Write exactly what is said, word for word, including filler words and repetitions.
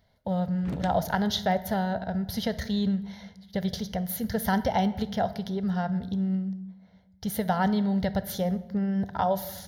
ähm, oder aus anderen Schweizer ähm, Psychiatrien, die da wirklich ganz interessante Einblicke auch gegeben haben in diese Wahrnehmung der Patienten auf